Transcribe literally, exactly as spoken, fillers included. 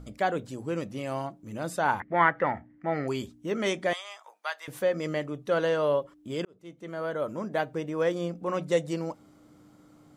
ikaro jiwenu dion minosa poaton monwe yeme kan bade fe mi medu tole yo yero tete mewero nu dagbedi weyin bono jejinu